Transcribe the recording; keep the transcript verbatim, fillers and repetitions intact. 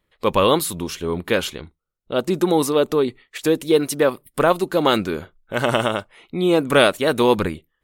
пополам с удушливым кашлем. «А ты думал, Золотой, что это я на тебя вправду командую? Ха-ха-ха. Нет, брат, я добрый.